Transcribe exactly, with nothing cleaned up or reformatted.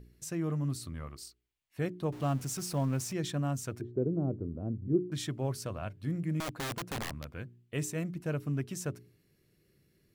piyasa yorumunu sunuyoruz. Fed toplantısı sonrası yaşanan satışların ardından yurt dışı borsalar dün günü yukarıda tamamladı. S and P tarafındaki satış